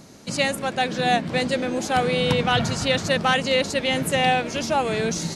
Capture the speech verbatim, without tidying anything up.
Zwycięstwa, także będziemy musieli walczyć jeszcze bardziej, jeszcze więcej w Rzeszowie już.